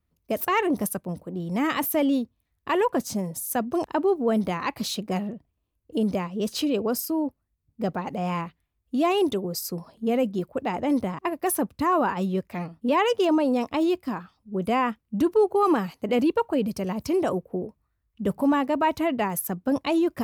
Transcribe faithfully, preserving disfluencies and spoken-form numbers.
ga tsarin kasafin kuɗi na asali a lokacin sabbin abubuwan da aka shigar, inda ya cire wasu gaba ɗaya, yayin da wasu ya rage kuɗaɗen da aka kasaftawa ayyukan. Ya rage manyan ayyuka guda dubu goma da ɗari bakwai da talatin da uku da kuma gabatar da sabbin ayyuka